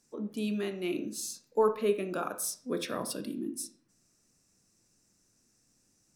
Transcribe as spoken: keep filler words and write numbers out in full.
demon names or pagan gods, which are also demons.